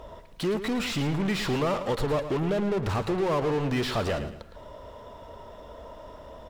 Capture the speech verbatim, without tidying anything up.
কেউ কেউ শিংগুলি সোনা অথবা অন্যান্য ধাতব আবরণ দিয়ে সাজান।